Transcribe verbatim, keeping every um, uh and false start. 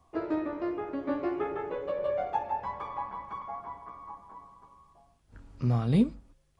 Molly?